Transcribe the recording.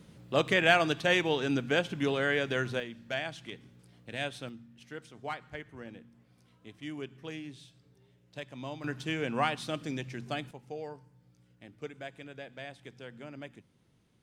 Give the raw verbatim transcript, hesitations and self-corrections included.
Located out on the table in the vestibule area, there's a basket. It has some strips of white paper in it. If you would please take a moment or two and write something that you're thankful for and put it back into that basket, they're going to make it.